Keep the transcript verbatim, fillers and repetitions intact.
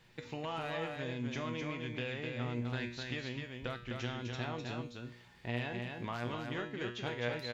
Live and joining me today on Thanksgiving, Doctor John Townsend and Milo Yurkovich. Hi guys.